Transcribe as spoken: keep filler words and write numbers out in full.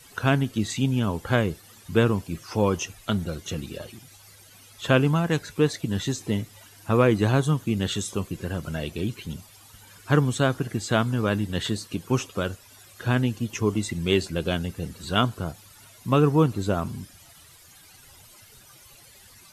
کھانے کی سینیاں اٹھائے بیروں کی فوج اندر چلی آئی۔ شالیمار ایکسپریس کی نشستیں ہوائی جہازوں کی نشستوں کی طرح بنائی گئی تھیں۔ ہر مسافر کے سامنے والی نشست کی پشت پر کھانے کی چھوٹی سی میز لگانے کا انتظام تھا، مگر وہ انتظام